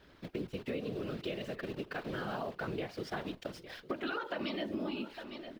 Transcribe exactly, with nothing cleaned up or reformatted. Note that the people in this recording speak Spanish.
al principio y ninguno quiere sacrificar nada o cambiar sus hábitos, porque luego también es muy, también es